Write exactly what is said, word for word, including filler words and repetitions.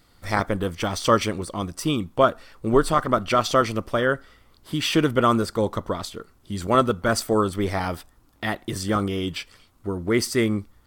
happened if Josh Sargent was on the team. But when we're talking about Josh Sargent, a player, he should have been on this Gold Cup roster. He's one of the best forwards we have at his young age. We're wasting